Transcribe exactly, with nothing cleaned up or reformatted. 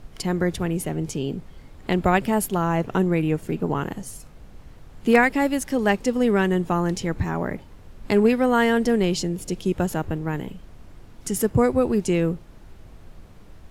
September twenty seventeen, and broadcast live on Radio Free Gowanus. The archive is collectively run and volunteer-powered, and we rely on donations to keep us up and running. To support what we do,